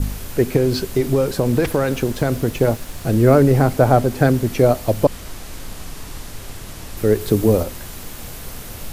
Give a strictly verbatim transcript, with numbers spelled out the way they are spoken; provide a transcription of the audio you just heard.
because it works on differential temperature, and you only have to have a temperature above for it to work.